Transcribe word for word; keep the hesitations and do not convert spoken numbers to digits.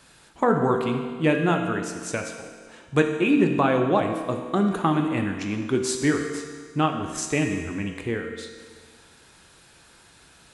Hardworking, yet not very successful, but aided by a wife of uncommon energy and good spirits, notwithstanding her many cares.